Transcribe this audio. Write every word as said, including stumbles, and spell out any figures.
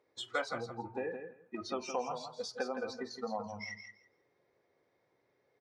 Passen el porter i els seus homes es queden vestits de monjos.